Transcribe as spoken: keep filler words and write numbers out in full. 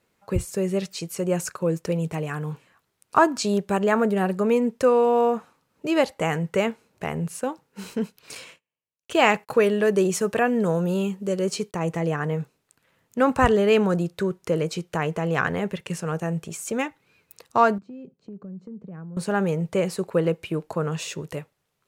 questo esercizio di ascolto in italiano. Oggi parliamo di un argomento divertente, penso, che è quello dei soprannomi delle città italiane. Non parleremo di tutte le città italiane perché sono tantissime. Oggi ci concentriamo solamente su quelle più conosciute.